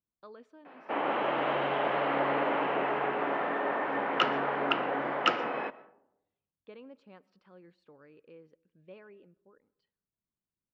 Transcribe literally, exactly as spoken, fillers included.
Alyssa and I started. Getting the chance to tell your story is very important.